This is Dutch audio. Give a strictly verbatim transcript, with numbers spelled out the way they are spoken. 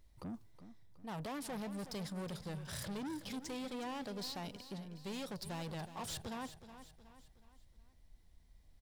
Nou, daarvoor hebben we tegenwoordig de G L I M-criteria. Dat is een wereldwijde afspraak.